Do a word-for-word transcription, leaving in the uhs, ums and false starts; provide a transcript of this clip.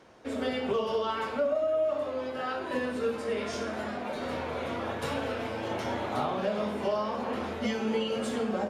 Well, I know without hesitation I'll never fall, you mean too much.